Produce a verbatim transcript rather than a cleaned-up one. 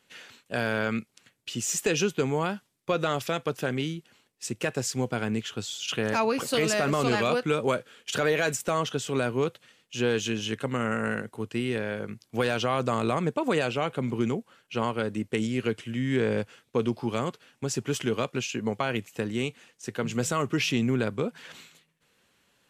Euh, puis si c'était juste de moi, pas d'enfant, pas de famille, c'est quatre à six mois par année que je serais, je serais ah oui, principalement le, en Europe. Là. Ouais, je travaillerais à distance, je serais sur la route. Je, je, j'ai comme un côté euh, voyageur dans l'âme, mais pas voyageur comme Bruno, genre euh, des pays reclus, euh, pas d'eau courante. Moi, c'est plus l'Europe. Là, je suis, mon père est italien. C'est comme je me sens un peu chez nous là-bas.